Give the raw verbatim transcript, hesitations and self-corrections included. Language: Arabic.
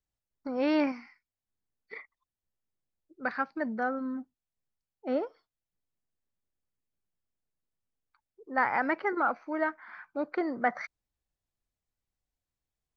ايه؟ بخاف من الضلمة. ايه؟ لا، اماكن مقفولة. ممكن بتخ...